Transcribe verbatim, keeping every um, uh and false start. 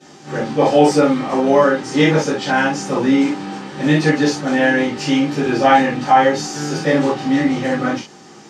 The Wholesome Awards gave us a chance to lead an interdisciplinary team to design an entire sustainable community here in Montreal.